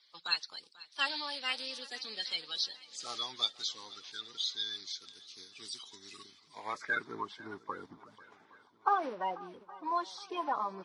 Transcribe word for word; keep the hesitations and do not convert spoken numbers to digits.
صحبت کنیم. سلام آقای ولی، روزتون بخیر باشه. سلام، وقت شما بخیر باشه. انشالله که روزی خوبی رو آغاز کرده باشید و پایان ببرید. آقای ولی، مشکل آموزش